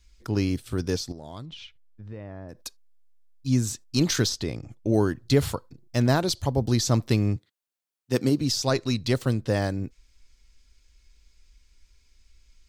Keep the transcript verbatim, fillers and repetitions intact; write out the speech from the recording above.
for this launch that is interesting or different. And that is probably something that may be slightly different than